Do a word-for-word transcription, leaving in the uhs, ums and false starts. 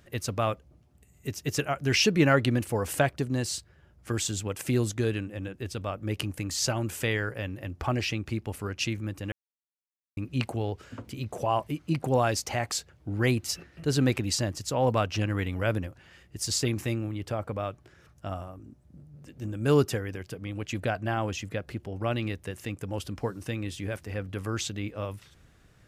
it's about it's it's an, there should be an argument for effectiveness versus what feels good, and, and it's about making things sound fair and and punishing people for achievement and equal to equal equalize tax rates. It doesn't make any sense. It's all about generating revenue. It's the same thing when you talk about um, in the military. There, I mean, what you've got now is you've got people running it that think the most important thing is you have to have diversity of